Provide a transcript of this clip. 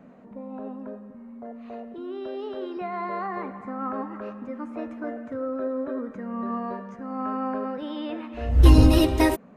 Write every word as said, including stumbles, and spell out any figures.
Il attend devant cette photo d'antan. Il, il n'est pas